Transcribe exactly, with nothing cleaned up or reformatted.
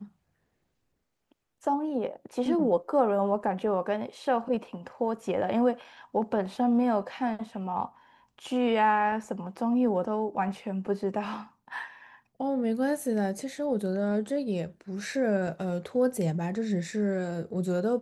综艺，其实嗯我个人我感觉我跟社会挺脱节的，因为我本身没有看什么剧啊，什么综艺我都完全不知道。哦，没关系的。其实我觉得这也不是呃脱节吧，这只是我觉得